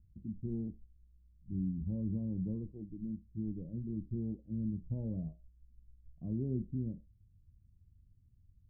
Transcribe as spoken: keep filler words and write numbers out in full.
Second tool, the horizontal vertical dimension tool, the angular tool, and the call out. I really can't